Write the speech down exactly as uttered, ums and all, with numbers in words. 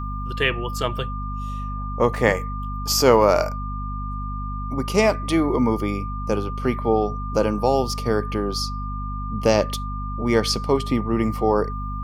the table with something. Okay, so, uh, we can't do a movie that is a prequel that involves characters that we are supposed to be rooting for